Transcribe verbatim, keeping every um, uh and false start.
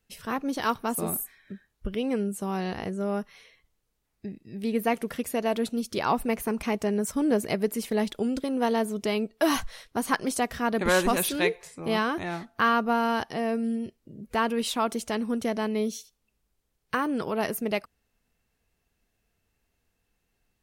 Ich frage mich auch, was so. es bringen soll. Also, wie gesagt, du kriegst ja dadurch nicht die Aufmerksamkeit deines Hundes. Er wird sich vielleicht umdrehen, weil er so denkt, was hat mich da gerade ja, beschossen? Weil er sich erschreckt. So. Ja, ja, aber ähm, dadurch schaut dich dein Hund ja dann nicht an oder ist mit der